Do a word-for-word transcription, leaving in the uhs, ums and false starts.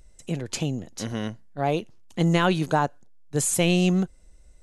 entertainment, mm-hmm. right? And now you've got the same